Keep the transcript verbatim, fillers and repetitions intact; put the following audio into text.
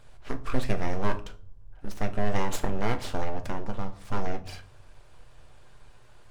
How pretty they looked, as they grew there so naturally with their little foliage.